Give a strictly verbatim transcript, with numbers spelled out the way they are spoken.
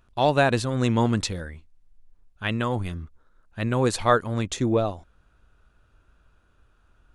All that is only momentary. I know him. I know his heart only too well.